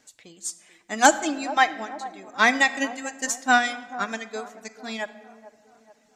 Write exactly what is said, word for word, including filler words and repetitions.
piece. Another thing you might want to do, I'm not going to do it this time, I'm going to go for the cleanup